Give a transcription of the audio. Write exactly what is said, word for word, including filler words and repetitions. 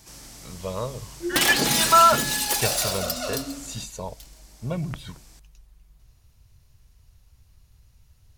vingt, quatre-vingt-dix-sept, six cents, Mamoudzou.